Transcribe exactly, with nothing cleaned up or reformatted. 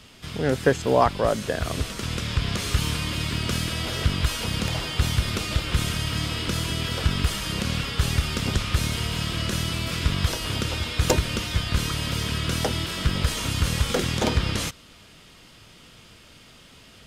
We're going to fish the lock rod down.